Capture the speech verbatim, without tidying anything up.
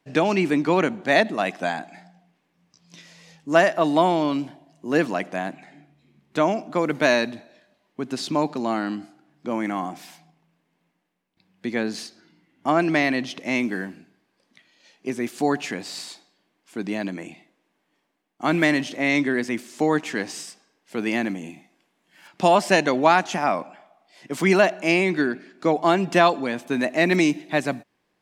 don't even go to bed like that, let alone live like that. Don't go to bed with the smoke alarm going off, because unmanaged anger is a fortress for the enemy. Unmanaged anger is a fortress for the enemy. Paul said to watch out. If we let anger go undealt with, then the enemy has a